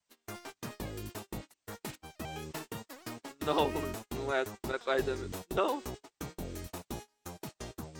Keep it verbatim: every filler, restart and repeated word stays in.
Não, não é, não é pai da minha... Não!